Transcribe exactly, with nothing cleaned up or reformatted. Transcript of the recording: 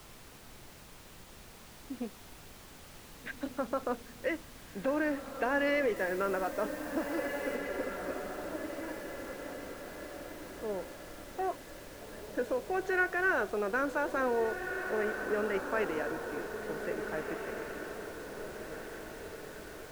え、どれ、誰みたいになんなかった。そうこそうこちらからそのダンサーさんを呼んでいっぱいでやるっていう構成に変えてて。